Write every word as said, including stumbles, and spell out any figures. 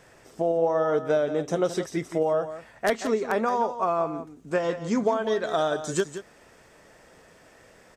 for the Nintendo sixty-four. Actually, I know um, that you wanted uh, to just